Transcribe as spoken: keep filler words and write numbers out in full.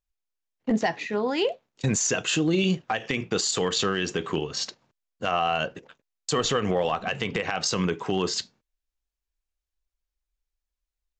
Conceptually? Conceptually, I think the Sorcerer is the coolest. Uh, Sorcerer and Warlock, I think they have some of the coolest